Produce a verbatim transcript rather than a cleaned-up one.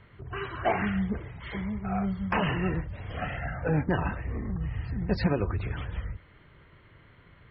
Now, let's have a look at you.